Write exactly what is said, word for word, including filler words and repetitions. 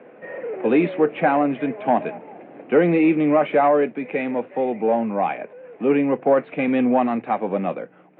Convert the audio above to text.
Police were challenged and taunted. During the evening rush hour, it became a full-blown riot. Looting reports came in one on top of another.